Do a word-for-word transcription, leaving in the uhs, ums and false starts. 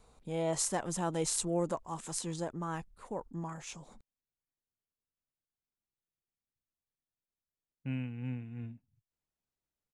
Yes, that was how they swore the officers at my court-martial. Mm, mm, mm.